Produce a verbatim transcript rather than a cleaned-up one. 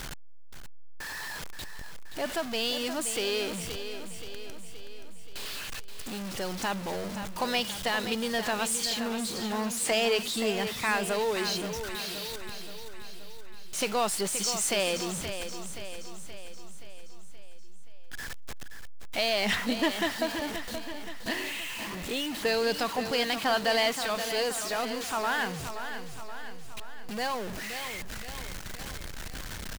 Eu tô bem, eu e você? você, você, você? Então tá bom. Tá bom. Como é que tá? A menina tava assistindo um, uma série aqui na casa hoje. Você gosta de assistir série? É. Então, eu tô acompanhando aquela The Last of Us. Já ouviu falar? Não.